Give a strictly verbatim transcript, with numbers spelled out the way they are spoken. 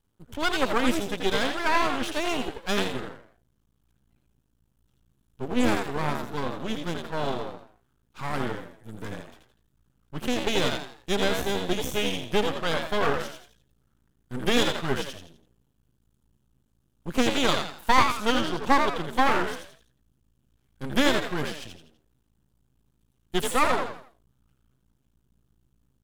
Plenty of reason to get angry. I understand anger. But we have to rise above. We've been called higher than that. We can't be a M S N B C Democrat first and then a Christian. We can't be a Fox News Republican first and then a Christian. If so,